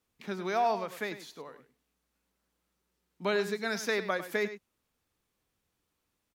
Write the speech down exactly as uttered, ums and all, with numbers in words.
Because we all have a faith story. But is it going to say by faith